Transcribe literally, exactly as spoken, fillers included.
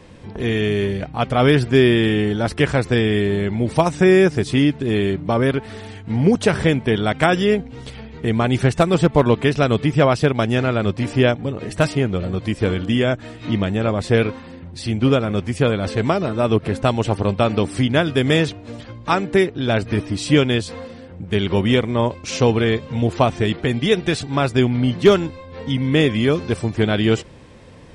eh, a través de las quejas de Muface, CSIC, eh, va a haber mucha gente en la calle eh, manifestándose por lo que es la noticia. Va a ser mañana la noticia, bueno, está siendo la noticia del día, y mañana va a ser sin duda la noticia de la semana, dado que estamos afrontando final de mes ante las decisiones del gobierno sobre Muface. Y pendientes más de un millón y medio de funcionarios